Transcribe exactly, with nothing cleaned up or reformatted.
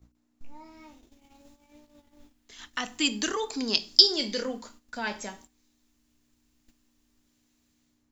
А ты друг мне и не друг, Катя.